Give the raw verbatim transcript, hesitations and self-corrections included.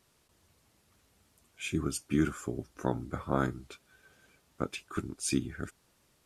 She was beautiful from behind, but he couldn't see her.